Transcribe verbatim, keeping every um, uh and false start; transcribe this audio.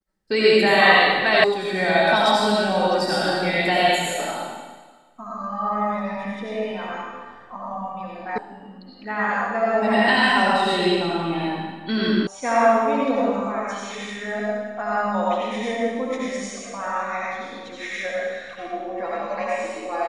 所以在外就是放松的时候，我就喜欢和别人在一起了。哦，原来是这样。哦，明白。嗯，那那我感觉爱好是一方面，嗯像运动的话，其实呃，我平时不只是喜欢 hiking，就是徒步，然后还喜欢